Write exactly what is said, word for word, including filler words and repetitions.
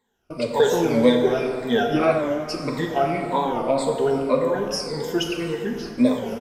Person when, yeah. Yeah, but do, are you uh, also doing other rides in the first three years? No.